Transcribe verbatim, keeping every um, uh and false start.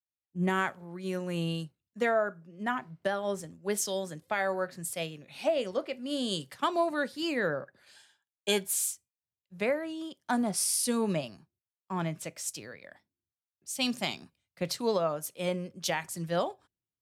not really, there are not bells and whistles and fireworks and saying, hey, look at me, come over here. It's very unassuming on its exterior. Same thing. Cthulhu's in Jacksonville.